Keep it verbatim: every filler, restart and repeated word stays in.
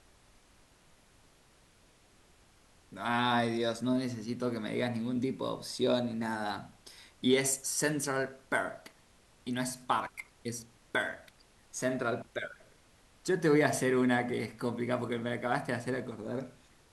Ay, Dios, no necesito que me digas ningún tipo de opción ni nada. Y es Central Perk. Y no es Park, es Perk. Central Perk. Yo te voy a hacer una que es complicada porque me la acabaste de hacer acordar.